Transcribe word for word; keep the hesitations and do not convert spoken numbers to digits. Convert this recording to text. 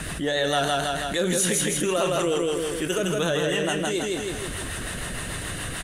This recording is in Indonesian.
Ya elah, gak bisa gitu lah bro. Itu kan bahayanya nanti